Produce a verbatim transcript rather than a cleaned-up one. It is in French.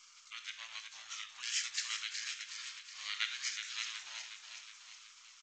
Le débat maintenant se positionne sur la Belgique. Euh, la Belgique va devoir